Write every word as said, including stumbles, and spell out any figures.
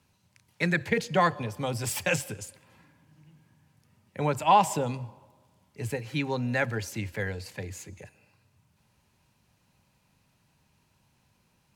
In the pitch darkness, Moses says this. And what's awesome is that he will never see Pharaoh's face again.